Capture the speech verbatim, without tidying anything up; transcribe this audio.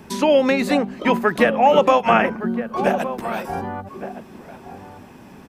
So amazing, you'll forget all about my bad breath. Bad breath.